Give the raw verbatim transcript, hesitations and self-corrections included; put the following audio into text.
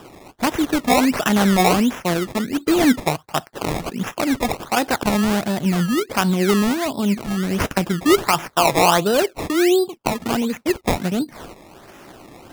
Herzlich willkommen zu einer neuen Folge vom Ideentalk-Podcast. Ich freue mich, dass ich heute eine äh, Energiekanone und eine Strategiefaster habe zu als meine Gesprächspartnerin.